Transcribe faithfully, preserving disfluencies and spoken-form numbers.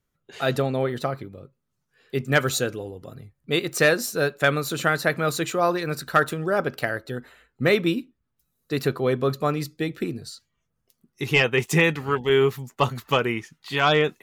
I don't know what you're talking about. It never said Lola Bunny. It says that feminists are trying to attack male sexuality and it's a cartoon rabbit character. Maybe they took away Bugs Bunny's big penis. Yeah, they did remove Bugs Bunny's giant